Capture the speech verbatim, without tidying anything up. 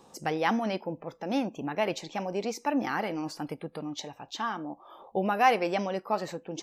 Sbagliamo nei comportamenti, magari cerchiamo di risparmiare e nonostante tutto non ce la facciamo, o magari vediamo le cose sotto un